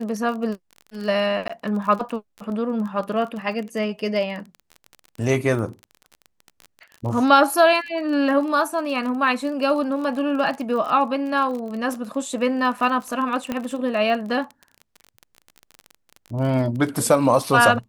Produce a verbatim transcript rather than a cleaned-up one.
بسبب ال- المحاضرات وحضور المحاضرات وحاجات زي كده يعني. ليه كده؟ مف... هم اصلا يعني اللي هم اصلا يعني هم عايشين جو ان هم دول الوقت بيوقعوا بينا والناس بتخش بينا، فانا بصراحة ما عادش بحب شغل العيال ده. مم. بنت سلمى اصلا ف- صاحبتي